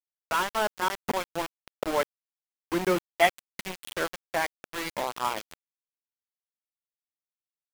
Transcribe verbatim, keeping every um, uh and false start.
Zyma nine point one support Windows X P Service Pack three or higher.